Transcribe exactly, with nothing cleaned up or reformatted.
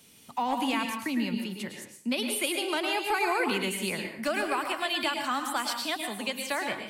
all the app's premium features. Make saving money a priority this year. Go to rocketmoney.com slash cancel to get started.